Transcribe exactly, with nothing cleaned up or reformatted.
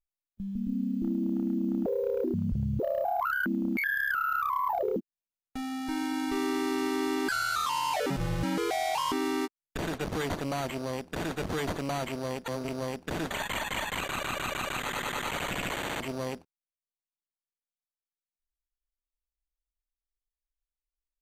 This is the phrase to modulate. This is the phrase to modulate. Modulate. This is modulate.